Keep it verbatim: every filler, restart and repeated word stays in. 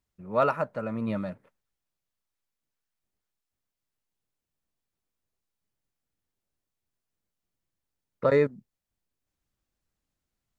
ولا حتى لامين يامال. طيب.